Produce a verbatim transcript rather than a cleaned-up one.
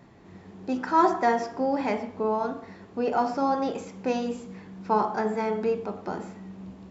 because the school has grown we also need space for assembly purpose